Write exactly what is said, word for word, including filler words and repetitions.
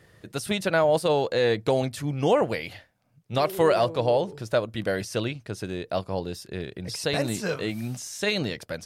The Swedes are now also uh, going to Norway. Not for alcohol, because that would be very silly, because alcohol is uh, insanely expensive. insanely expensive.